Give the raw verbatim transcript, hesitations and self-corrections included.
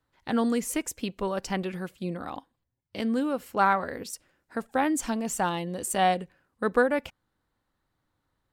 and only six people attended her funeral. In lieu of flowers, her friends hung a sign that said, Roberta